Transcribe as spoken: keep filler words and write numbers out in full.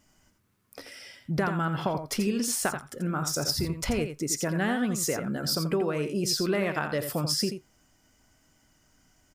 Där man har tillsatt en massa syntetiska näringsämnen som då är isolerade från sitt